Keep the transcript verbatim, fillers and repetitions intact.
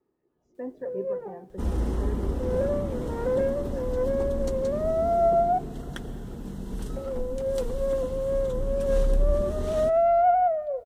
Spencer Abraham produced